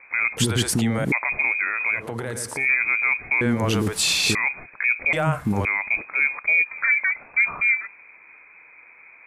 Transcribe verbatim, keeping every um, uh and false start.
Przede wszystkim po grecku może być ja,